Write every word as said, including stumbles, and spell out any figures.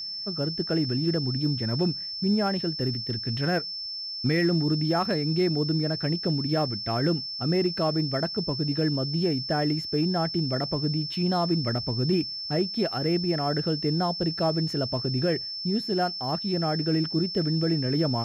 கருத்துக்களை வெளியிட முடியும் எனவும் விஞ்ஞானிகள் தெரிவித்திருக்கின்றனர். மேலும் உறுதியாக எங்கே மோதும் என கணிக்க முடியாவிட்டாலும் அமெரிக்காவின் வடக்கு பகுதிகள், மத்திய இத்தாலி, ஸ்பெயின் நாட்டின் வடபகுதி, சீனாவின் வடபகுதி, ஐக்கிய அரேபிய நாடுகள், தென்னாப்பிரிக்காவின் சில பகுதிகள், நியூசிலாந்து ஆகிய நாடுகளில் குறித்த விண்வெளி நிலையமான